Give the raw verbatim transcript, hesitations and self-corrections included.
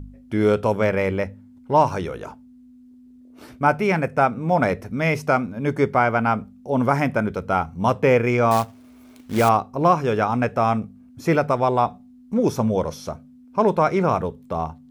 työtovereille lahjoja. Mä tiedän, että monet meistä nykypäivänä on vähentänyt tätä materiaa ja lahjoja annetaan sillä tavalla muussa muodossa. Halutaan ilahduttaa